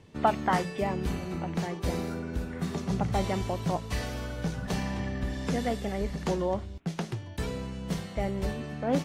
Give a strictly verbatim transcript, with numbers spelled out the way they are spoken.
mempertajam mempertajam mempertajam foto. Kita naikin aja sepuluh dan baik